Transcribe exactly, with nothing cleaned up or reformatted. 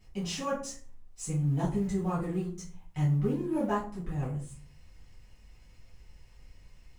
In short, say nothing to Marguerite and bring her back to Paris.